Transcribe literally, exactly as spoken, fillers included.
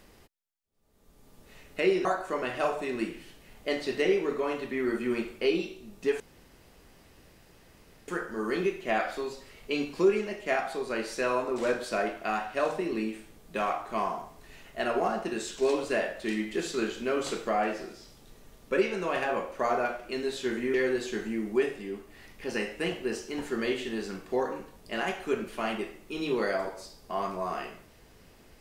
Hey, Mark from A Healthy Leaf, and today we're going to be reviewing eight different moringa capsules, including the capsules I sell on the website a healthy leaf dot com. And I wanted to disclose that to you just so there's no surprises. But even though I have a product in this review, I share this review with you because I think this information is important and I couldn't find it anywhere else online.